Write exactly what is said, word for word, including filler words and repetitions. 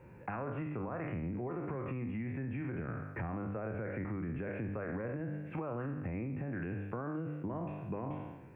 Allergies to lidocaine or the proteins used in Juvederm. Common side effects include injection site redness, swelling, pain, tenderness, firmness, lumps, bumps,